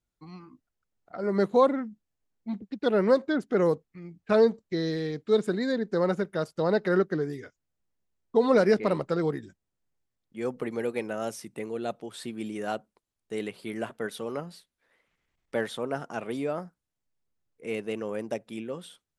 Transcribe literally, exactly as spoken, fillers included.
a lo mejor un poquito renuentes, pero saben que tú eres el líder y te van a hacer caso, te van a creer lo que le digas. ¿Cómo lo harías okay. para matar al gorila? Yo, primero que nada, si tengo la posibilidad de elegir las personas, personas arriba eh, de noventa kilos,